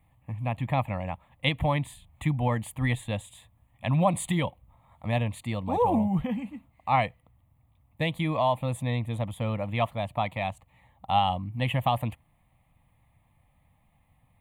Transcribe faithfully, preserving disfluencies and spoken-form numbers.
Not too confident right now. Eight points, two boards, three assists, and one steal. I mean, I didn't steal my total. All right. Thank you all for listening to this episode of the Off the Glass Podcast. Um, make sure to follow us on Twitter.